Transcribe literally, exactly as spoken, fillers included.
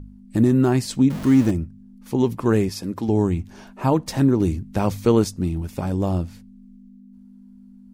And in thy sweet breathing, full of grace and glory, how tenderly thou fillest me with thy love.